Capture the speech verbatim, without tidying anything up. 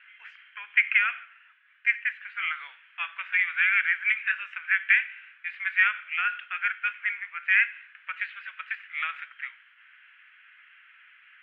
उस टॉपिक के आप तीस तीस क्वेश्चन लगाओ, आपका सही हो जाएगा। रीजनिंग ऐसा सब्जेक्ट है जिसमें से आप लास्ट अगर दस दिन भी बचे हैं तो पच्चीस में से पच्चीस ला सकते हो।